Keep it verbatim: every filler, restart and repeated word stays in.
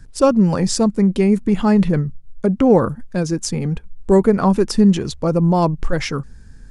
Suddenly something gave behind him, a door, as it seemed, broken off its hinges by the mob pressure.